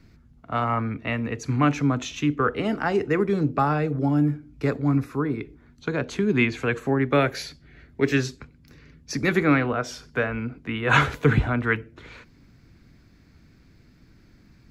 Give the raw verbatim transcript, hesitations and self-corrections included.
Um, and it's much, much cheaper. And I they were doing buy one, get one free. So I got two of these for like forty bucks, which is significantly less than the uh, three hundred.